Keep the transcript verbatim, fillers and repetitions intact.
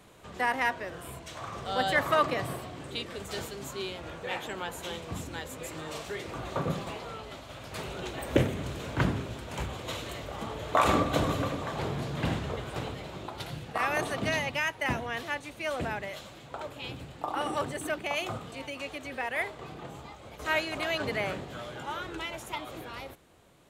that happens? Uh, What's your focus? Keep consistency and make sure my swing is nice and smooth. That was a good, I got that one. How'd you feel about it? Okay. Oh, oh, just okay? Do you think you could do better? How are you doing today? Um, minus ten for five.